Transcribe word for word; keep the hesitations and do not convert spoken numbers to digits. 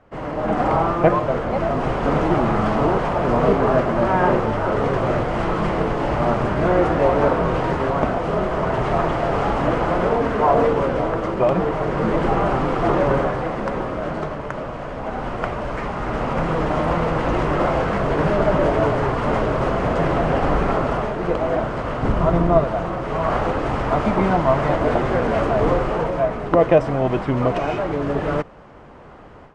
Broadcasting a little bit too much.